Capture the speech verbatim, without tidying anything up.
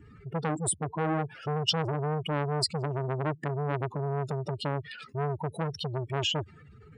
Tutaj uspokoję, czas na Wojewódzkie Zarządy Dróg planuje wykonanie tam takiej okładki dla pieszych